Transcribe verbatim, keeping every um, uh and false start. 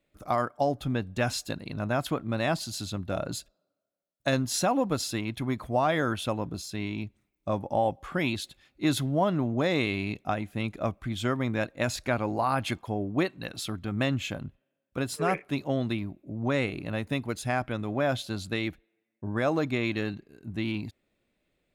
our ultimate destiny. Now, that's what monasticism does. And celibacy, to require celibacy of all priests, is one way, I think, of preserving that eschatological witness or dimension. But it's not the only way. And I think what's happened in the West is they've relegated the